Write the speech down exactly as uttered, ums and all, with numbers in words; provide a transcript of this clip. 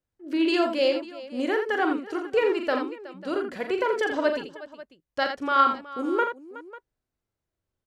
Video game निरन्तरं त्रुट्यन्वितं, दुर्घटितं च भवति, तत् माम् उन्मत्तं।